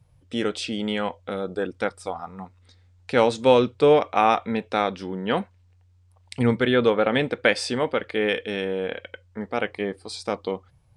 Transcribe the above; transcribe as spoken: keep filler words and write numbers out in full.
tirocinio eh, del terzo anno, che ho svolto a metà giugno, in un periodo veramente pessimo perché eh, mi pare che fosse stato